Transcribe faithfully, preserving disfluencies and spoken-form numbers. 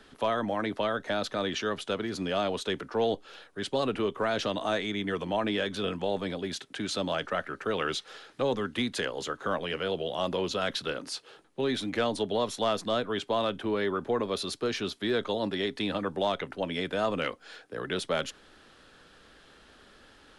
Fire, Marnie Fire, Cass County Sheriff's deputies and the Iowa State Patrol responded to a crash on I eighty near the Marnie exit involving at least two semi-tractor trailers. No other details are currently available on those accidents. Police in Council Bluffs last night responded to a report of a suspicious vehicle on the eighteen hundred block of twenty-eighth Avenue. They were dispatched